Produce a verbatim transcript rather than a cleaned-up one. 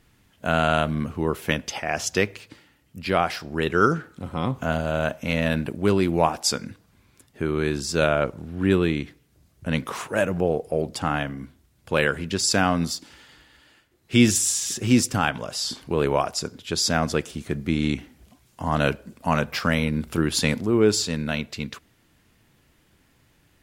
um, who are fantastic, Josh Ritter, uh-huh. uh, and Willie Watson, who is uh, really an incredible old-time player. He just sounds he's he's timeless. Willie Watson. It just sounds like he could be on a on a train through Saint Louis in nineteen twenty.